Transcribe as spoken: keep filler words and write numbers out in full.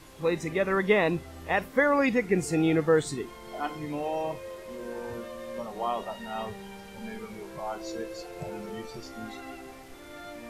played together again at Fairleigh Dickinson University. Anthony Moore, we're on a while back now, maybe when we were five, six, and in the youth systems.